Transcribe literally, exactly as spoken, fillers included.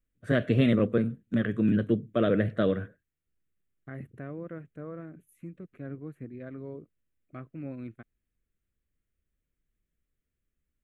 O sea, ¿qué género, pues, me recomiendas tú para verla a esta hora? A esta hora, a esta hora, siento que algo sería algo más como